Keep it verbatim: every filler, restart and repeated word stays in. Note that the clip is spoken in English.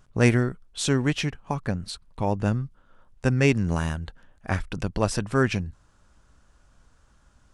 Later, Sir Richard Hawkins called them the Maidenland, after the Blessed Virgin.